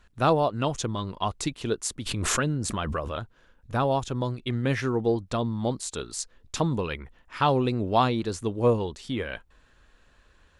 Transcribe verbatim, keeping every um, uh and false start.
Thou art not among articulate speaking friends, my brother. Thou art among immeasurable dumb monsters, tumbling, howling wide as the world here.